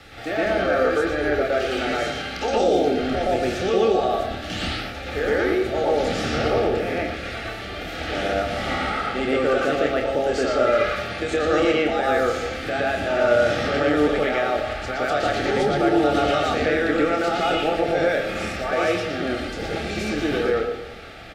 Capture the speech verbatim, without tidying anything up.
Damn, that first minute of that tonight. Oh, oh, they flew up. Carry? Oh, no, dang. Yeah. Nico, it sounds like like call this, uh, this early game fire that, uh, Premier was putting out. So that's actually respectful on that last day. They're doing enough time, one more hit. Right? Pieces there.